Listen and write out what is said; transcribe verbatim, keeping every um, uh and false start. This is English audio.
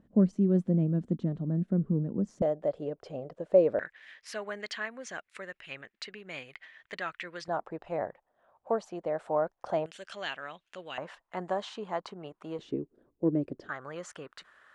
Horsey was the name of the gentleman from whom it was said that he obtained the favor. So when the time was up for the payment to be made, the doctor was not prepared. Horsey, therefore, claimed the collateral, the wife, and thus she had to meet the issue, or make a timely escape to